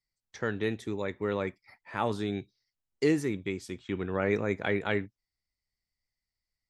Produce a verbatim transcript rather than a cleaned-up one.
turned into, like where like housing is a basic human right. Like I I